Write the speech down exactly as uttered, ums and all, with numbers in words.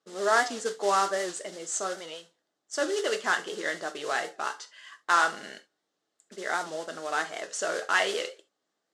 varieties of guavas, and there's so many, so many that we can't get here in W A, but um, there are more than what I have. So I